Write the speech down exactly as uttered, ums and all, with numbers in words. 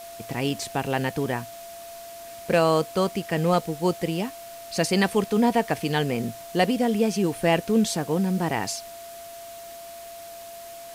i traïts per la natura. Però, tot i que no ha pogut triar, se sent afortunada que finalment la vida li hagi ofert un segon embaràs.